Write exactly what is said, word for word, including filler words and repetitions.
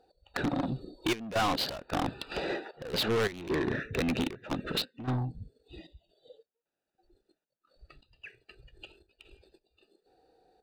com, even balance dot com, is where you're going to get your punk pussy. No.